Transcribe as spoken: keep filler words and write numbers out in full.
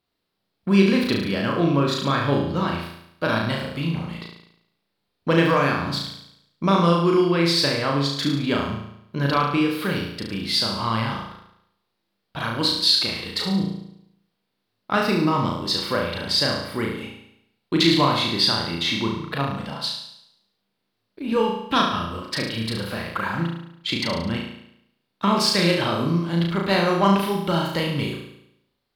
We had lived in Vienna almost my whole life, but I'd never been on it. Whenever I asked, Mama would always say I was too young and that I'd be afraid to be so high up. But I wasn't scared at all. I think Mama was afraid herself, really, which is why she decided she wouldn't come with us. Your papa will take you to the fairground, she told me. I'll stay at home and prepare a wonderful birthday meal.